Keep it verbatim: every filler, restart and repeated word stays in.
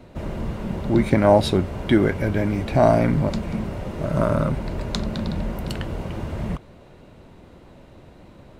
We can also do it at any time. Uh,